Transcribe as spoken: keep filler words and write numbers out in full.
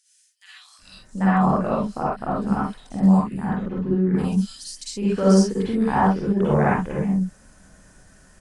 Now I'll go, thought Cosmonaut, and walking out of the blue room, he closed the two halves of the door after him.